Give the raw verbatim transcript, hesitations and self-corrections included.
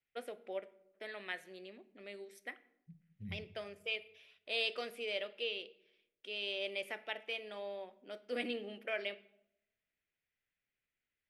lo soporto en lo más mínimo, no me gusta. Entonces, eh, considero que, que en esa parte no, no tuve ningún problema